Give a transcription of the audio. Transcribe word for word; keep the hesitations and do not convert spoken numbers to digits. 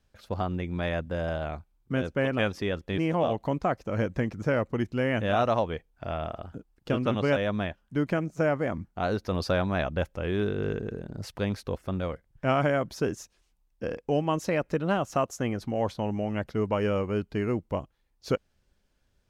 förhandling med, eh, med potentiellt nytt. Ni har kontakter helt enkelt, säga på ditt leende. Ja, det har vi. Uh, kan utan du att säga mer. Du kan säga vem? Ja, utan att säga mer. Detta är ju uh, sprängstoffen då. Ja, ja, precis. Uh, om man ser till den här satsningen som Arsenal och många klubbar gör ute i Europa, så